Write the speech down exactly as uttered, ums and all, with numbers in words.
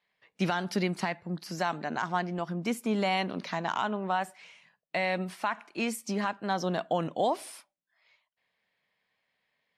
Die waren zu dem Zeitpunkt zusammen. Danach waren die noch im Disneyland und keine Ahnung was. Ähm, Fakt ist, die hatten da so eine On-Off.